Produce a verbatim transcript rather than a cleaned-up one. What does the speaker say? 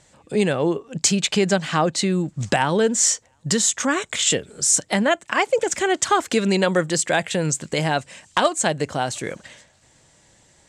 you know, teach kids on how to balance distractions. And that I think that's kind of tough given the number of distractions that they have outside the classroom.